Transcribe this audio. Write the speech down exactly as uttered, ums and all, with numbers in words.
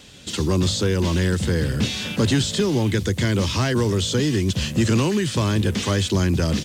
to run a sale on airfare, but you still won't get the kind of high roller savings you can only find at Priceline dot com.